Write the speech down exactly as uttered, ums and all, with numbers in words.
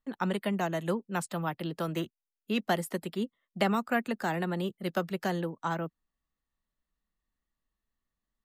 American డాలర్లు నష్టం వాటిల్లుతోంది. ఈ పరిస్థితికి డెమోక్రాట్లు కారణమని రిపబ్లికన్లు ఆరోపించారు.